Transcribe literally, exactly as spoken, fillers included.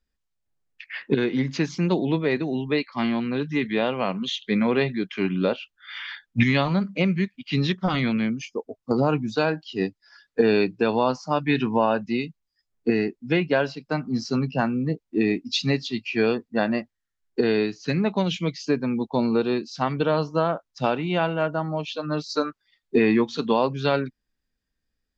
Ee, ilçesinde Ulubey'de Ulubey Kanyonları diye bir yer varmış. Beni oraya götürdüler. Dünyanın en büyük ikinci kanyonuymuş ve o kadar güzel ki e, devasa bir vadi e, ve gerçekten insanı kendini e, içine çekiyor. Yani e, seninle konuşmak istedim bu konuları. Sen biraz da tarihi yerlerden mi hoşlanırsın, E, yoksa doğal güzellik?